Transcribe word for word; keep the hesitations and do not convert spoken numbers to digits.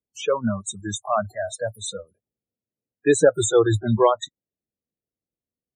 Show notes of this podcast episode. This episode has been brought to you